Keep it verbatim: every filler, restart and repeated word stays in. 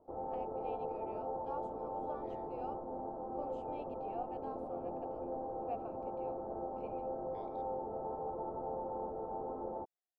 ayak bileğini görüyor. Daha sonra havuzdan çıkıyor, konuşmaya gidiyor ve daha sonra kadın vefat ediyor filmin.